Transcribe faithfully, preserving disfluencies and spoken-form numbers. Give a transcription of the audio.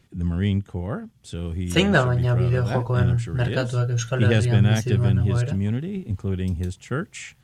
the Marine Corps, so he zein da baina bideojokoen merkatuak Euskal Herrian bizi duen egoera? He has been active in his community, including his church.